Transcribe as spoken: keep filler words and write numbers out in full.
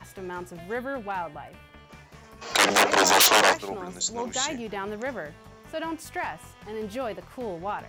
vast amounts of river wildlife. Professionals will guide you down the river, so don't stress and enjoy the cool water.